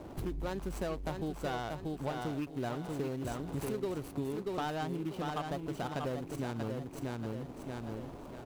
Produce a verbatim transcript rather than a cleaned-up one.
We plan to sell tahuka once a week lang since we still go to school para hindi siya makapekto sa academics namin.